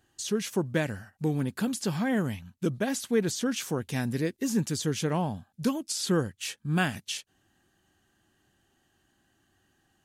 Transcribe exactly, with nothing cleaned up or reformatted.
Search for better. But when it comes to hiring, the best way to search for a candidate isn't to search at all. Don't search, match